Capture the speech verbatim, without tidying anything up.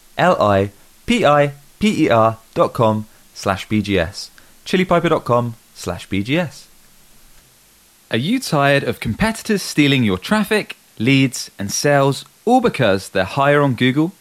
L-I-P-I-P-E-R dot com slash B-G-S. chilipiper dot com slash B-G-S. Are you tired of competitors stealing your traffic, leads, and sales, all because they're higher on Google?